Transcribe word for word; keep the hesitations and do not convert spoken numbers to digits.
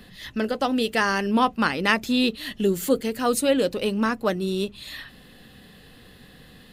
มันก็ต้องมีการมอบหมายหน้าที่หรือฝึกให้เขาช่วยเหลือตัวเองมากกว่านี้